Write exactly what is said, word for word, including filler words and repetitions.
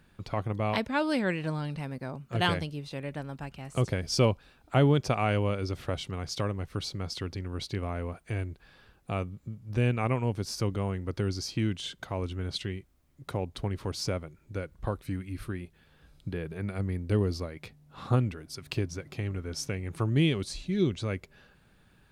I'm talking about? I probably heard it a long time ago, but okay. I don't think you've shared it on the podcast. Okay. So I went to Iowa as a freshman. I started my first semester at the University of Iowa. And uh, then I don't know if it's still going, but there was this huge college ministry called twenty-four seven that Parkview E-Free did. And I mean, there was like hundreds of kids that came to this thing. And for me, it was huge. Like,